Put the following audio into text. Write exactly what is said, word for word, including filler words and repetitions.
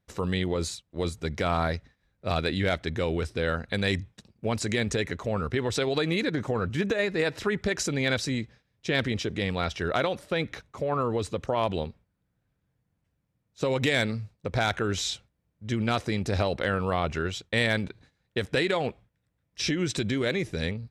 for me was was the guy uh, that you have to go with there. And they once again take a corner. People are saying, well, they needed a corner. Did they? They had three picks in the N F C Championship game last year. I don't think corner was the problem. So again, the Packers do nothing to help Aaron Rodgers. And if they don't choose to do anything,